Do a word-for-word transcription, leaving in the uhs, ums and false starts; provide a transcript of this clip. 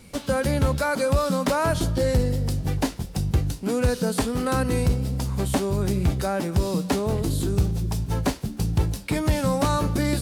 二人の影を伸ばして濡れた砂に細い光を落とす君のワンピース